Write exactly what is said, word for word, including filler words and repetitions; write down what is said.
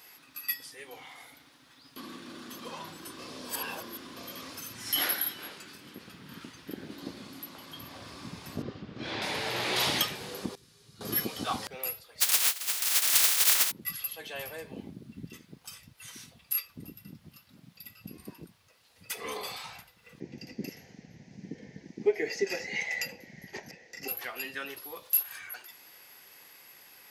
C'est bon. Je pense pas que j'arriverai, bon. Ok, c'est passé. Bon, j'ai ramené le dernier poids.